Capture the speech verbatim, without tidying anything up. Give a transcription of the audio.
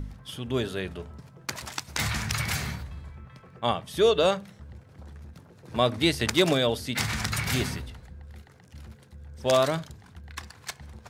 Сюда зайду. А, все, да? Мак десять, где мой эл си десять? Фара.